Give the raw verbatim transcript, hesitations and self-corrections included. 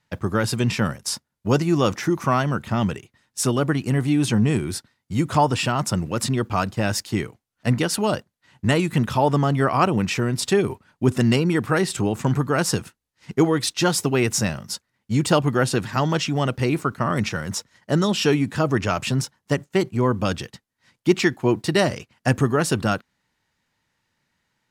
At Progressive Insurance. Whether you love true crime or comedy, celebrity interviews or news, you call the shots on what's in your podcast queue. And guess what? Now you can call them on your auto insurance too with the Name Your Price tool from Progressive. It works just the way it sounds. You tell Progressive how much you want to pay for car insurance, and they'll show you coverage options that fit your budget. Get your quote today at Progressive dot com.